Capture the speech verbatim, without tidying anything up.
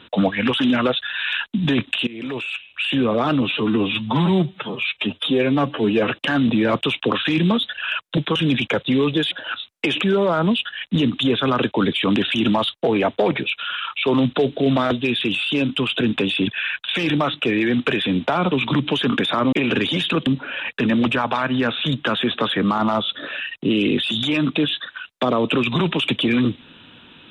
como bien lo señalas, de que los ciudadanos o los grupos que quieren apoyar candidatos por firmas, puntos significativos de es ciudadanos, y empieza la recolección de firmas o de apoyos. Son un poco más de seiscientas treinta y seis firmas que deben presentar. Los grupos empezaron el registro. Tenemos ya varias citas estas semanas eh, siguientes para otros grupos que quieren